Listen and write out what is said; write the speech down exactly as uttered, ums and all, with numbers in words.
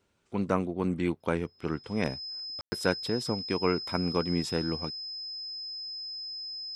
군 당국은 미국과의 협조를 통해 발사체의 성격을 단거리 미사일로 확